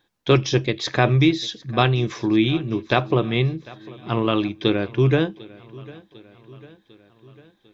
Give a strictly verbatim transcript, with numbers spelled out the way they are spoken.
Tots aquests canvis van influir notablement en la literatura.